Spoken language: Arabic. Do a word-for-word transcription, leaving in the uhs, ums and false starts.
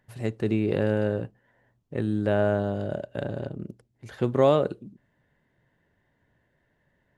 في الحتة دي. آه ال- آه الخبرة